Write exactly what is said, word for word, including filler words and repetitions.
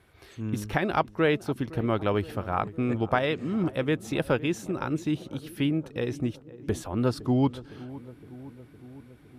Ist kein Upgrade, so viel können wir, glaube ich, verraten. Wobei, mh, er wird sehr verrissen an sich. Ich finde, er ist nicht besonders gut.